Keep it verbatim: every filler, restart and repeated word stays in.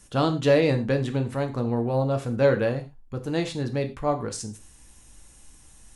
John Jay and Benjamin Franklin were well enough in their day, but the nation has made progress since